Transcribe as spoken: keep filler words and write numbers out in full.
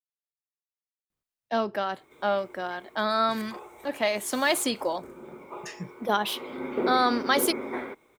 Oh god. Oh god. Um, okay, so my sequel. Gosh. Um, my seq